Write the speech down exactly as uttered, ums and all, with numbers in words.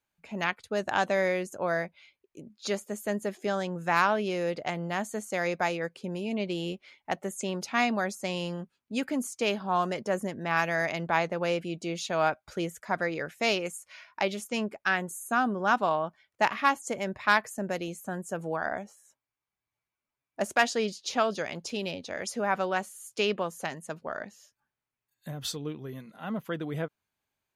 connect with others, or just the sense of feeling valued and necessary by your community. At the same time, we're saying you can stay home. It doesn't matter. And by the way, if you do show up, please cover your face. I just think on some level that has to impact somebody's sense of worth, especially children, teenagers who have a less stable sense of worth. Absolutely. And I'm afraid that we have